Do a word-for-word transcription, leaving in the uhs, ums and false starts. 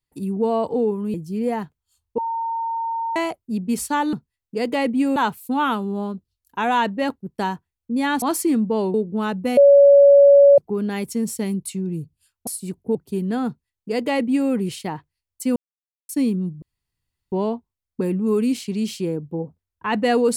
ìwọ̀-oòrùn Nàìjíríà. Ògùn jẹ́ ìbísálà gẹ́gẹ́ bí ó gbà fún àwọn ará Abẹ́òkúta ní àsìkò wọ́n sì ń bọ Ògún abẹ́yẹ̀ ní àsìkò nineteenth century. Wọ́n sì kọ òkè náà gẹ́gẹ́ bí òrìṣà tí wọ́n sì ń bọ pẹ̀lú oríṣiríṣi ẹbọ. Àbẹ̀wò